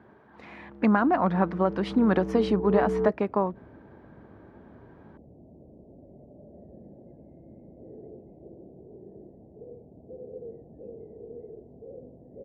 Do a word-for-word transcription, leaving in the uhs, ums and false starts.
My máme odhad v letošním roce, že bude asi tak jako